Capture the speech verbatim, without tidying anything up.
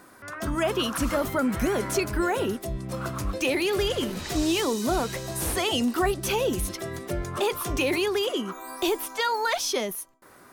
Ready to go from good to great. Dairy Lee. New look, same great taste. It's Dairy Lee. It's delicious.